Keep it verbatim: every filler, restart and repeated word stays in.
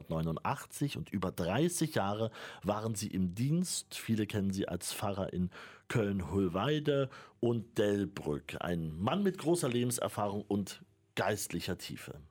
neunzehnhundertneunundachtzig und über dreißig Jahre waren sie im Dienst. Viele kennen sie als Pfarrer in Köln-Hohlweide und Delbrück. Ein Mann mit großer Lebenserfahrung und geistlicher Tiefe.